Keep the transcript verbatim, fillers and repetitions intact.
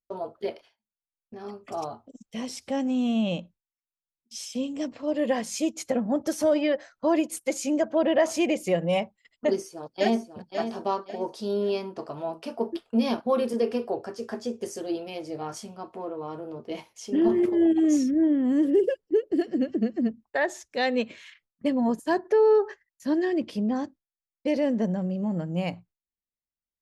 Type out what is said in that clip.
と思って。なんか。確かに、シンガポールらしいって言ったら、本当そういう法律ってシンガポールらしいですよね。そうですよね。タバコ、禁煙とかも結構ね、法律で結構カチカチってするイメージがシンガポールはあるので、シンガポールらしい。確かに。でもお砂糖、そんなに決まってるんだ、飲み物ね。